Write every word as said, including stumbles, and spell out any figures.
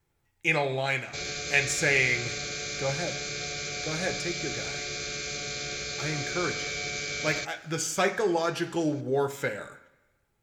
in a lineup and saying, go ahead, go ahead, take your guy. I encourage it. Like, the psychological warfare